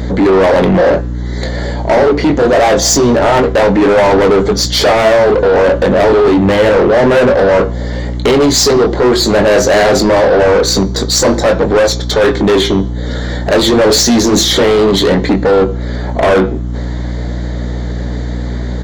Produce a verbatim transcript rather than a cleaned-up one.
albuterol anymore. All the people that I've seen on albuterol, whether if it's a child or an elderly man or woman or any single person that has asthma or some t some type of respiratory condition, as you know, seasons change and people are